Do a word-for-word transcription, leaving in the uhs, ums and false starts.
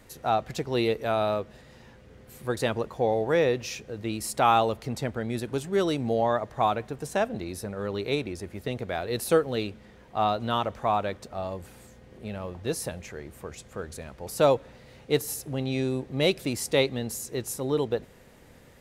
Uh, particularly, uh, for example, at Coral Ridge, the style of contemporary music was really more a product of the seventies and early eighties, if you think about it. It's certainly uh, not a product of, you know, this century, for, for example. So it's, when you make these statements, it's a little bit